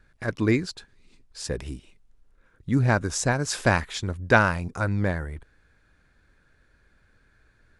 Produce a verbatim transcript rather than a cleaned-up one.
"At least," said he, "you have the satisfaction of dying unmarried."